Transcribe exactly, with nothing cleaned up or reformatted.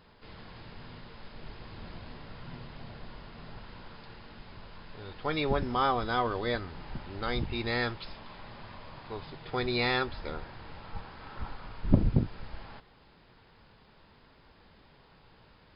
twenty-one mile an hour wind, nineteen amps, close to twenty amps there.